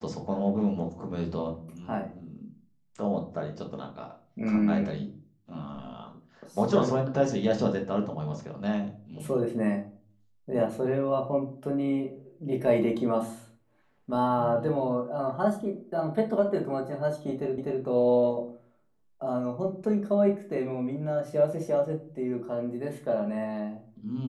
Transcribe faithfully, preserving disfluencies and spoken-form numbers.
とそこの部分も含めると、うーはい。ん、と思ったり、ちょっとなんかう考えたり、ん。うーん、もちろんそれに対する癒しは絶対あると思いますけどね。うそうですん。ね。いや、それは本当に理解できます。うまあ、でん。も、あの、話聞いて、あの、ペット飼ってる友達に話聞いてる、聞いてると、あの、本当に可愛くて、もうみんな幸せ幸せっていう感じですからね。う